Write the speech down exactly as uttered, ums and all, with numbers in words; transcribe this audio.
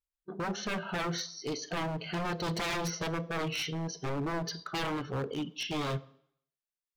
also hosts its own Canada Day celebrations and winter carnival each year.